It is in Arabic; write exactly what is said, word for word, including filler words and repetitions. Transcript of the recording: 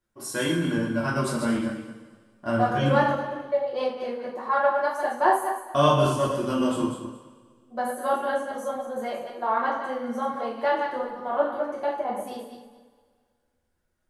تسعين لحاجة و70. أنا طب بتكلم. دلوقتي ممكن تعمل ايه؟ ت- تحرك نفسك بس. اه بالظبط، ده اللي أقصده. بس برضه لازم نظام غذائي، لو عملت نظام كلت واضطريت رحت كلت هتزيد.